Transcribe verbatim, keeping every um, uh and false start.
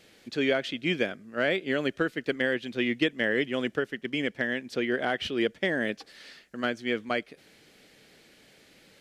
until you actually do them, right? You're only perfect at marriage until you get married. You're only perfect at being a parent until you're actually a parent. It reminds me of Mike